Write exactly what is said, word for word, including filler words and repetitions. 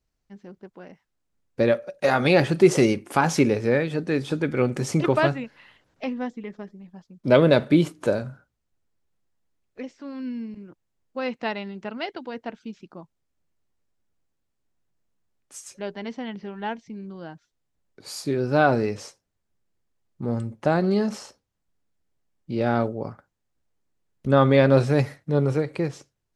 Piense, usted puede. Pero, eh, amiga, yo te hice fáciles, ¿eh? Yo te, yo te pregunté Es cinco fáciles. fácil, es fácil, es fácil, es fácil. Dame una pista. Es un... Puede estar en internet o puede estar físico. C- Lo tenés en el celular sin dudas. Ciudades, montañas y agua. No, amiga, no sé. No, no sé qué es.